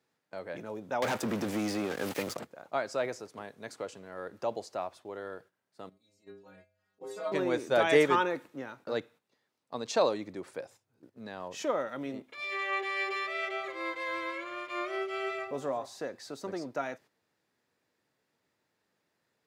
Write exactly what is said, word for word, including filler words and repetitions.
Okay. You know, that would have to be Divisi and, and things like that. All right, so I guess that's my next question. Or double stops, what are some easy to play? Well, and with uh, David, yeah. like on the cello, you could do a fifth. Now, sure. I mean, those are all six. So something with diatonic.